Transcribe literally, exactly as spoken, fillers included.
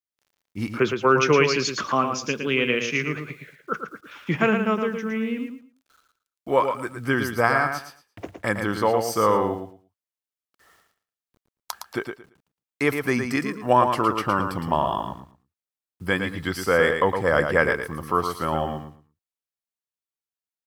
Because word choice is constantly an issue. You had another dream? Well, th- there's, there's that, and, and there's also... Th- if, if they, they didn't, didn't want to return to mom, then, then you could just say, okay, I get it. From the first film,